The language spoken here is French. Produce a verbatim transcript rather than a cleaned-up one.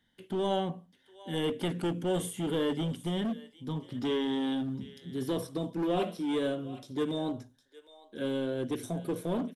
toi euh, quelques posts sur euh, LinkedIn, donc des, des offres d'emploi qui, euh, qui demandent euh, des francophones.